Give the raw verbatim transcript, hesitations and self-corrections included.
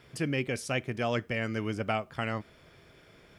to make a psychedelic band that was about kind of